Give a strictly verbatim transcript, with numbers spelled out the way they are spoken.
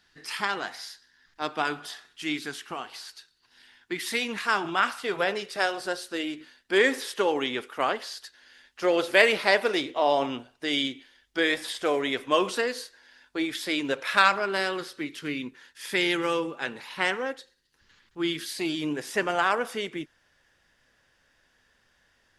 tell us about Jesus Christ. We've seen how Matthew, when he tells us the birth story of Christ, draws very heavily on the birth story of Moses. We've seen the parallels between Pharaoh and Herod. We've seen the similarity between